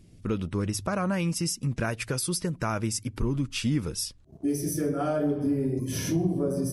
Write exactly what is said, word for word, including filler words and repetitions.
Produtores paranaenses em práticas sustentáveis e produtivas. Esse cenário de chuvas